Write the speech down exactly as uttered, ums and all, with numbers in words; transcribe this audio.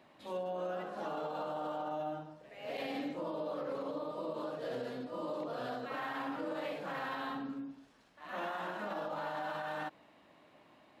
พุทโธเป็นผู้รู้ผู้ตื่นผู้เบิกบานด้วยธรรมภควา